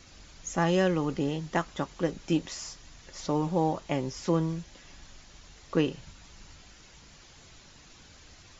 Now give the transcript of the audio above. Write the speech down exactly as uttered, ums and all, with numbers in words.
Sayur Lodeh Dark Chocolate Dips Churro and Soon Kuih